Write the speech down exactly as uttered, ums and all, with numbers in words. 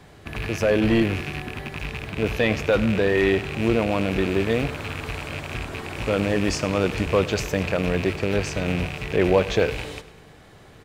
Because I live the things that they wouldn't want to be living. But maybe some other people just think I'm ridiculous and they watch it.